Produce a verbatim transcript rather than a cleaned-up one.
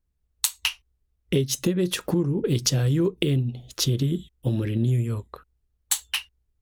Ekitebe kikuru ekya U N kiri omuri New York.